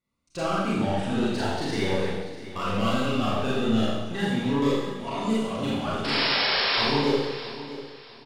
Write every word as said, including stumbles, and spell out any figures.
Starting ഓപ്ഷനുകൾ ചർച്ച ചെയ്യാതെ അനുമാനങ്ങൾ നടത്തരുതെന്ന് ഞാൻ നിങ്ങളോട് പറഞ്ഞു പറഞ്ഞു മടുത്തു. അതുകൊണ്ട്